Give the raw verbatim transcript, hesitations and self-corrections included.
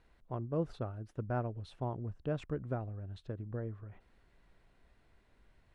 On both sides, the battle was fought with desperate valor and a steady bravery.